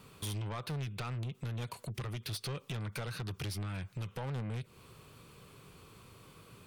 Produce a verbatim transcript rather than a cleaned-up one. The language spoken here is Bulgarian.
разузнавателни данни на няколко правителства я накараха да признае. Напомняме,